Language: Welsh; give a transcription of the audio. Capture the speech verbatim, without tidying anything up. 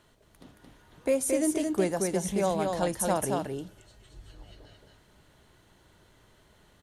Beth sydd yn digwydd os bydd rheola'n cael ei torri?